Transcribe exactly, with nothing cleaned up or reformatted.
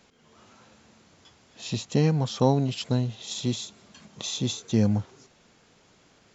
система солнечной системы